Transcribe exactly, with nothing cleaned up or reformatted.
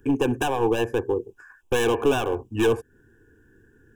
intentaba jugar ese juego. Pero claro, yo